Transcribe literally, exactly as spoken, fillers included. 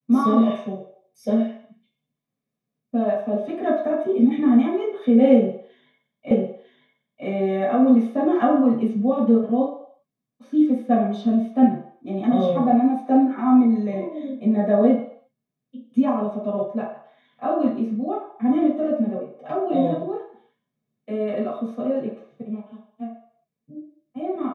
مع صح. الأطفال. صح. ف- فالفكرة بتاعتي إن إحنا هنعمل خلال آه، أول السنة، أول أسبوع دراسي في السنة، مش هنستنى. يعني أنا مش حابة اه. إن أنا أستنى أعمل آه، الندوات دي على فترات، لا. أول أسبوع هنعمل ثلاث ندوات. أول اه. ندوة آه، الأخصائية الاجتماعية مع